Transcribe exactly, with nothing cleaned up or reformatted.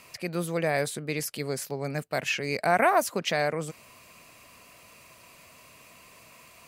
таки дозволяю собі різкі вислови не в перший раз, хоча я розумію,